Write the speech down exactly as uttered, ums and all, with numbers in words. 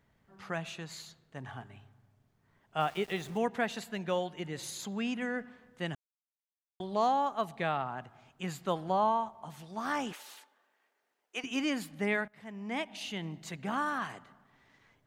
precious than honey. Uh, it is more precious than gold. It is sweeter than honey. The law of God is the law of life. It, it is their connection to God.